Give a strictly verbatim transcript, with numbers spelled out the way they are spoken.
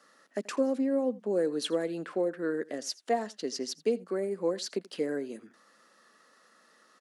A twelve-year-old boy was riding toward her as fast as his big gray horse could carry him.